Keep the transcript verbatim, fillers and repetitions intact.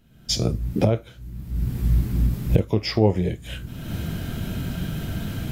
tak? Jako człowiek.